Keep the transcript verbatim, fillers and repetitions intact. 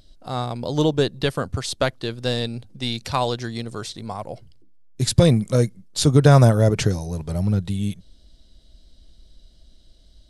um, a little bit different perspective than the college or university model. Explain, like, so go down that rabbit trail a little bit. I'm going to de